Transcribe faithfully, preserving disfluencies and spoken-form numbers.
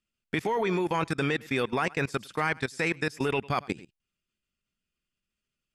Before we move on to the midfield, like and subscribe to save this little puppy.